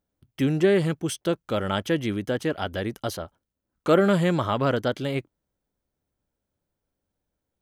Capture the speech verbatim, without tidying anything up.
मृत्युंजय हें पुस्तक कर्णाच्या जिविताचेर आदारीत आसा. कर्ण हें महाभारतांतलें एक